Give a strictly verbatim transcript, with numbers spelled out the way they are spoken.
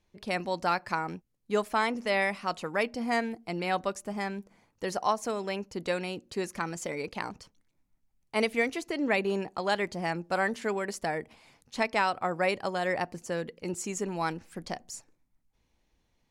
campbell dot com. You'll find there how to write to him and mail books to him. There's also a link to donate to his commissary account. And if you're interested in writing a letter to him but aren't sure where to start, check out our Write a Letter episode in Season one for tips.